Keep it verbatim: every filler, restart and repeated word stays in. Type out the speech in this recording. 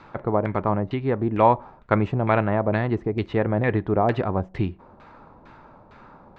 आपके बारे में पता होना चाहिए कि अभी लॉ कमीशन हमारा नया बना है जिसके कि चेयरमैन है ऋतुराज अवस्थी।